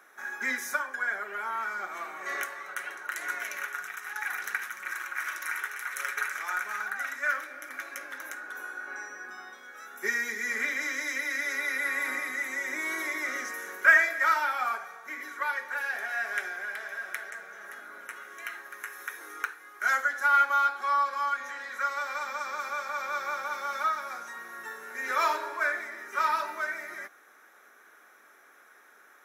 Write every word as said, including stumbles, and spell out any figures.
He's somewhere around. Every time I need him, he's, thank God, he's right there. Every time I call on Jesus, he always